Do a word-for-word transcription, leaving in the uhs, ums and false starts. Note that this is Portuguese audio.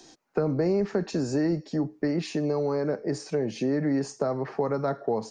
Também enfatizei que o peixe não era estrangeiro e estava fora da costa.